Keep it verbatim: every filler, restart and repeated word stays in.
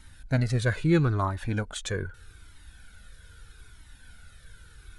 then it is a human life he looks to.